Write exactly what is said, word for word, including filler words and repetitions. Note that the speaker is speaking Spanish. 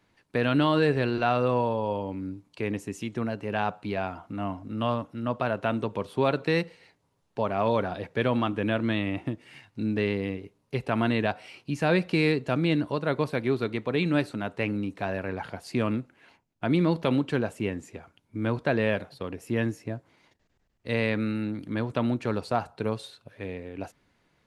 pero no desde el lado mm, que necesite una terapia, no, no, no para tanto por suerte, por ahora. Espero mantenerme de esta manera. Y sabes que también otra cosa que uso, que por ahí no es una técnica de relajación, a mí me gusta mucho la ciencia, me gusta leer sobre ciencia. Em, me gustan mucho los astros, eh, las